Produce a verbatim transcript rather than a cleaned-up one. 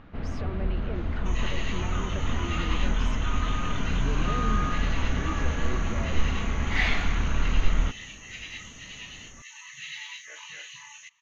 So many incompetent non-Japan leaders. The name is a old guy.